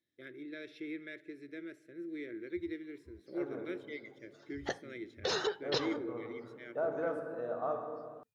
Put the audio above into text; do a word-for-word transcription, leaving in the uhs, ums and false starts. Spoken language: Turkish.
Yani illa şehir merkezi demezseniz bu yerlere gidebilirsiniz. Oradan da şeye geçer, Gürcistan'a geçer. Ben değil bu, yani ya biraz e, abi